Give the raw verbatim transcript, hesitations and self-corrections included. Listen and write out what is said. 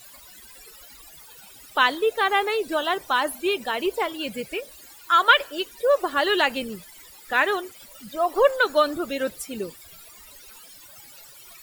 পাল্লিকারানাই জলার পাশ দিয়ে গাড়ি চালিয়ে যেতে আমার একটুও ভালো লাগেনি, কারণ জঘন্য গন্ধ বেরোচ্ছিল।